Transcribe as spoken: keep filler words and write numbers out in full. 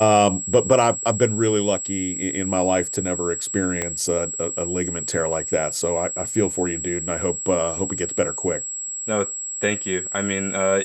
Um, but but I've I've been really lucky in my life to never experience a, a, a ligament tear like that. So I, I feel for you, dude, and I hope uh, hope it gets better quick. No, thank you. I mean, uh,